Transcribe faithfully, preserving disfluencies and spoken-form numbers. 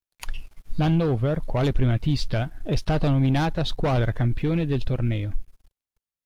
L'Hannover, quale primatista, è stata nominata squadra campione del torneo.